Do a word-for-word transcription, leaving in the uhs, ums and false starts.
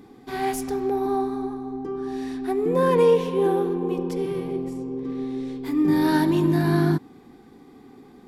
Esto mo anali yo mitis, and I mean